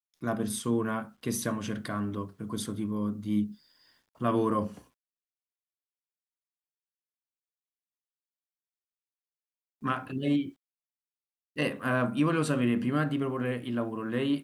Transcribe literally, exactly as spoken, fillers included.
la persona che stiamo cercando per questo tipo di lavoro. Ma lei, eh, eh, io volevo sapere, prima di proporre il lavoro, lei